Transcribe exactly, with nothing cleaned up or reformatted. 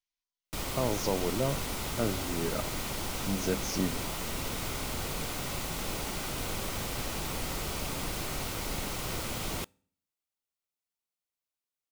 aẓaw-a azwir-a nzat Sidi.